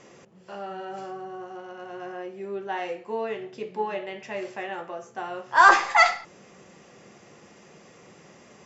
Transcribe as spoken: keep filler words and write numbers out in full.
uh you like go and kaypoh and then try to find out about stuff